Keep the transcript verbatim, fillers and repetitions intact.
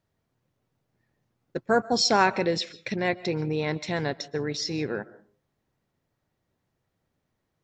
The purple socket is for connecting the antenna to the receiver.